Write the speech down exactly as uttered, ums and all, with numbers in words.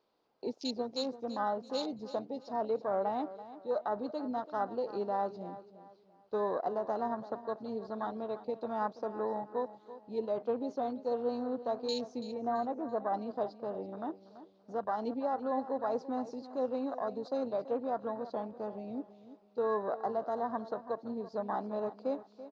इस चीज़ों के इस्तेमाल से जिस्म पे छाले पड़ रहे हैं, जो अभी तक नाक़ाबिले इलाज हैं। तो अल्लाह ताला हम सबको अपनी हिफ्ज़-ए-मान में रखे। तो मैं आप सब लोगों को ये लेटर भी सेंड कर रही हूँ, ताकि इससे ये ना हो ना कि ज़बानी खर्च कर रही हूँ मैं। ज़बानी भी आप लोगों को वॉइस मैसेज कर रही हूँ और दूसरा ये लेटर भी आप लोगों को सेंड कर रही हूँ। तो अल्लाह ताला हम सबको अपनी हिफ्ज़-ए-मान में रखे